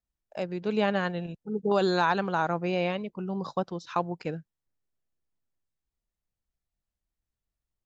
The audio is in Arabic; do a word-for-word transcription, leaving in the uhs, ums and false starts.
آه، بيدل يعني عن ال- كل دول العالم العربية، يعني كلهم اخوات واصحاب وكده.